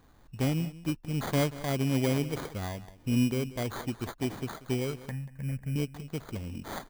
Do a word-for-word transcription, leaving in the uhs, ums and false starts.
Then Deacon starts hiding away in the shroud, hindered by superstitious fear from committing it to the flames.